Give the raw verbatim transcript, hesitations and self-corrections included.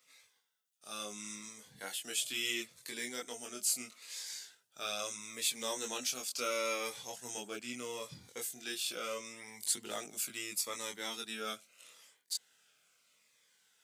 Ähm, ja, ich möchte die Gelegenheit nochmal nutzen, ähm, mich im Namen der Mannschaft äh, auch nochmal bei Dino öffentlich ähm, zu bedanken für die zweieinhalb Jahre, die wir